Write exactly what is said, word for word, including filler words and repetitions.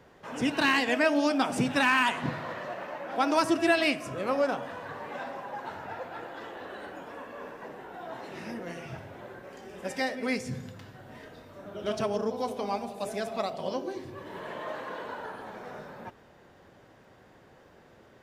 Sí trae, deme uno, sí trae. ¿Cuándo va a surtir al I M S S? Deme uno. Ay, güey. Es que, Luis, los chavorrucos tomamos pastillas para todo, güey.